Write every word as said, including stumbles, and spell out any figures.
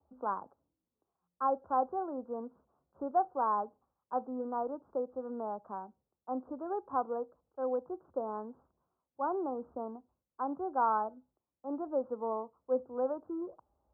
flag. I pledge allegiance to the flag of the United States of America and to the republic for which it stands, one nation, under God, indivisible, with liberty